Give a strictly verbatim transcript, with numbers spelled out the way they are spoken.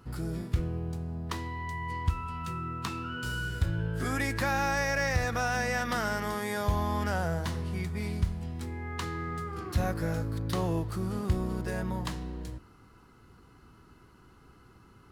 振り返れば山のような日々、高く遠くでも